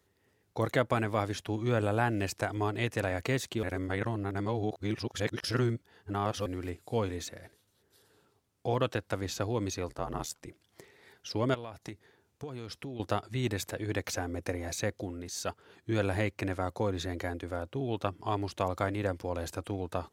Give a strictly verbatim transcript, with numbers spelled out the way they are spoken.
Korkeapaine vahvistuu yöllä lännestä maan etelä- ja keski-järemmä ironna mouhukilsukse yksi rym naason yli koilliseen. Odotettavissa huomisiltaan asti. Suomenlahti pohjoistuulta viidestä yhdeksään metriä sekunnissa. Yöllä heikkenevää koilliseen kääntyvää tuulta. Aamusta alkaen idän puoleista tuulta